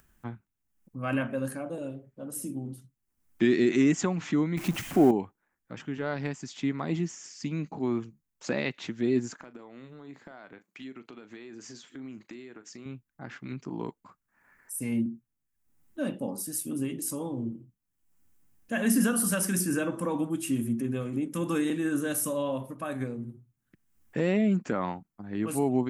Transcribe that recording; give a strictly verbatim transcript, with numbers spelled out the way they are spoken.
Ah. Vale a pena cada, cada segundo. E- e- Esse é um filme que, tipo, acho que eu já reassisti mais de cinco, sete vezes cada um e, cara, piro toda vez, assisto o filme inteiro, assim, acho muito louco. Sim. Não, e, pô, esses filmes aí, eles são. Cara, eles fizeram o sucesso que eles fizeram por algum motivo, entendeu? E nem todo eles é só propaganda. É, então, aí eu Mas, vou, vou